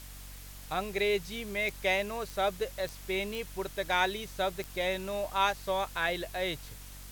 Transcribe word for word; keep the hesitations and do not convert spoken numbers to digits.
अंग्रेजीमे कैनो शब्द स्पेनी पुर्तगाली शब्द कैनोआ सँ आयल अछि।